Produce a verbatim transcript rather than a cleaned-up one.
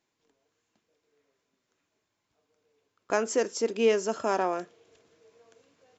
концерт сергея захарова